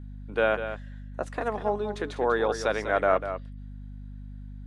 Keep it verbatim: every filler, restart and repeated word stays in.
And, uh, that's kind of a whole new tutorial setting that up.